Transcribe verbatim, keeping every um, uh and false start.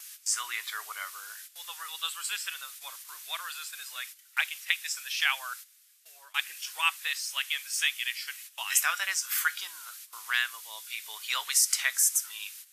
Zilliant or whatever. Well, the, well, there's resistant and there's waterproof. Water resistant is like, I can take this in the shower, or I can drop this like in the sink and it should be fine. Is that what that is? Freaking Rem of all people. He always texts me